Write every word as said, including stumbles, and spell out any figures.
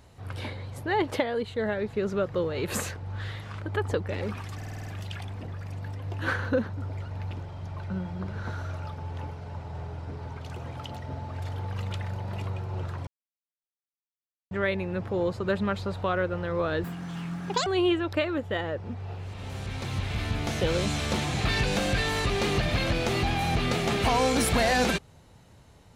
He's not entirely sure how he feels about the waves, but that's okay. Draining the pool, so there's much less water than there was. Apparently he's okay with that. Silly.